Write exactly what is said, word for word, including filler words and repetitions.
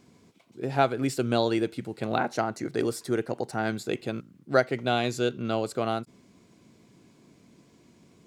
have at least a melody that people can latch onto. If they listen to it a couple times, they can recognize it and know what's going on.